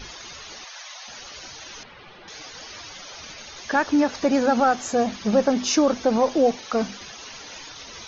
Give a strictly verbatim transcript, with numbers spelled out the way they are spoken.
Как мне авторизоваться в этом чертово окко?